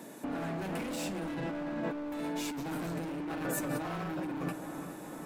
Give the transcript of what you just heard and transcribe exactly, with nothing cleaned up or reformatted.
לגשר, שלח אותי על הצוואר.